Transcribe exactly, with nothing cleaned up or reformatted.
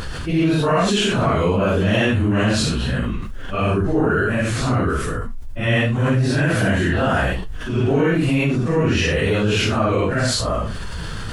He was brought to Chicago by the man who ransomed him, a reporter and photographer. And when his benefactor died, the boy became the protege of the Chicago Press Club.